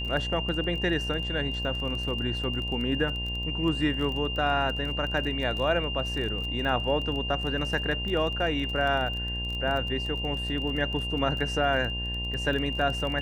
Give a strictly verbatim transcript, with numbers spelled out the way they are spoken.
Acho que é uma coisa bem interessante, né? A gente tá falando sobre, sobre comida. Inclusive, eu vou tá, tá indo pra academia agora, meu parceiro. E na volta eu vou estar tá fazendo essa crepioca aí pra, pra ver se eu consigo me acostumar com essa, com essa alimentação mais